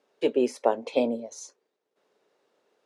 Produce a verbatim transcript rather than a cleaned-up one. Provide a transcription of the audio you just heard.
to be spontaneous.